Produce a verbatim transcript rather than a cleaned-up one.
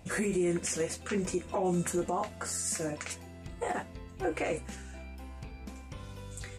ingredients list printed onto the box. So yeah, okay.